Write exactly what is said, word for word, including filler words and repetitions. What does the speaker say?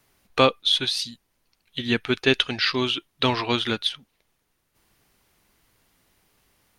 Pas ceci. Il y a peut-être une chose dangereuse là-dessous.